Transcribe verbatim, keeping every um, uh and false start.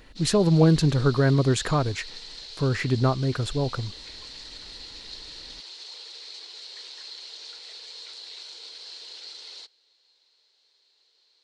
We seldom went into her grandmother's cottage, for she did not make us welcome.